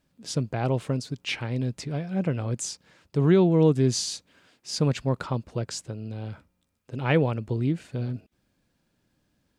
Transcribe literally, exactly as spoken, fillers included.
some battlefronts with China too. I, I don't know. It's the real world is so much more complex than uh, than I want to believe. Uh,